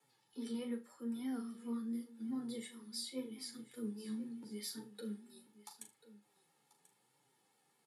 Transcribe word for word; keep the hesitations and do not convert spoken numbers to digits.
Il est le premier à avoir nettement différencié les symptômes ions des symptômes.